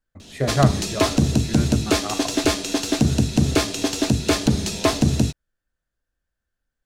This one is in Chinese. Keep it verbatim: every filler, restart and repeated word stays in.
线上去教的，我觉得蛮蛮好的。